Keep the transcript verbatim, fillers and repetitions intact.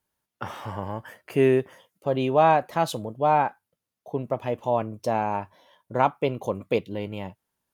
อ๋อคือพอดีว่าถ้าสมมุติว่าคุณประไภพรจะรับเป็นขนเป็ดเลยเนี่ย